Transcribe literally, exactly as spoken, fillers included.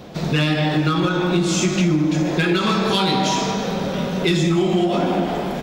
that Namal Institute, that Namal College is no more.